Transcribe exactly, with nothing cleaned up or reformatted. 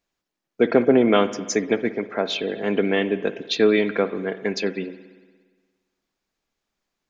The company mounted significant pressure and demanded that the Chilean government intervene.